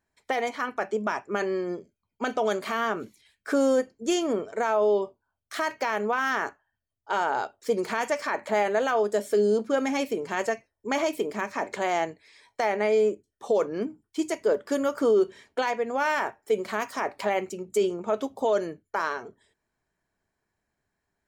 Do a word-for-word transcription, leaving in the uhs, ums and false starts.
แต่ในทางปฏิบัติมันมันตรงกันข้ามคือยิ่งเราคาดการว่าเอ่อสินค้าจะขาดแคลนแล้วเราจะซื้อเพื่อไม่ให้สินค้าจะไม่ให้สินค้าขาดแคลนแต่ในผลที่จะเกิดขึ้นก็คือกลายเป็นว่าสินค้าขาดแคลนจริงๆเพราะทุกคนต่าง